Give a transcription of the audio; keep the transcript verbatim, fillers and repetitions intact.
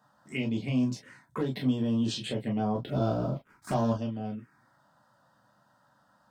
Andy Haynes, great comedian. You should check him out. Uh, follow him on